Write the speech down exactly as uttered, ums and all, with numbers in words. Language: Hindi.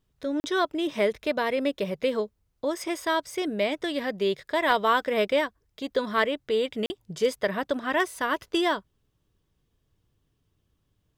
तुम जो अपनी हेल्थ के बारे में कहते हो, उस हिसाब से मैं तो यह देखकर अवाक रह गया कि तुम्हारे पेट ने जिस तरह तुम्हारा साथ दिया।